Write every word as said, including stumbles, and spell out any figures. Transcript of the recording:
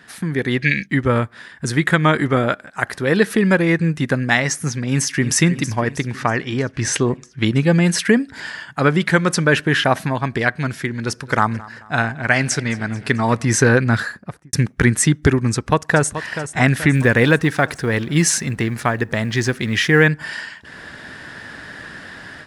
Wir reden über, also wie können wir über aktuelle Filme reden, die dann meistens Mainstream sind, im heutigen Fall eher ein bisschen weniger Mainstream. Aber wie können wir zum Beispiel schaffen, auch einen Bergman-Film in das Programm äh, reinzunehmen? Und genau diese, nach, auf diesem Prinzip beruht unser Podcast. Ein Film, der relativ aktuell ist, in dem Fall The Banshees of Inisherin.